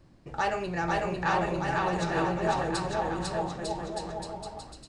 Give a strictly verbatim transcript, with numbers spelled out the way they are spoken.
I don't even have I don't even I don't even I don't